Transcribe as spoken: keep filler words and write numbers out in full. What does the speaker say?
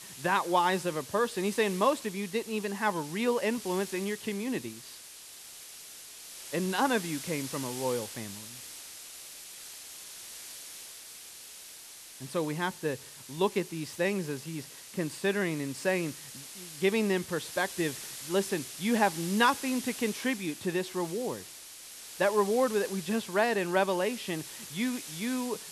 that wise of a person. He's saying most of you didn't even have a real influence in your communities. And none of you came from a royal family. And so we have to look at these things as he's considering and saying, giving them perspective. Listen, you have nothing to contribute to this reward. That reward that we just read in Revelation, you, you